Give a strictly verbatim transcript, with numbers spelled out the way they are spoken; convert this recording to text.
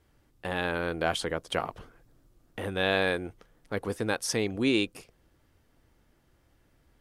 and Ashley got the job. And then, like, within that same week,